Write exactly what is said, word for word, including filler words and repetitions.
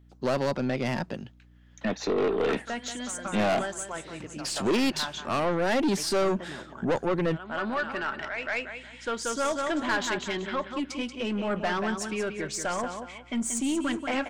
level up and make it happen. Absolutely. Perfectionists are yeah. less likely to be sweet. Alrighty, so what we're gonna. But I'm working on it, right? So self-compassion can help you take a more balanced view of yourself and see whenever